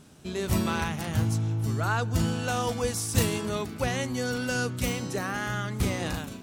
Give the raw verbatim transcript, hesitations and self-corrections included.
Lift my hands, for I will always sing of when your love came down, yeah.